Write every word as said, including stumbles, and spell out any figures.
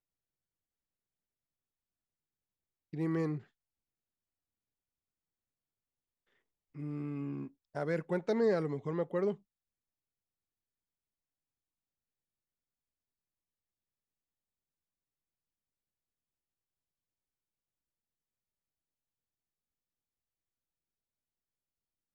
Crimen. Mm, a ver, cuéntame, a lo mejor me acuerdo.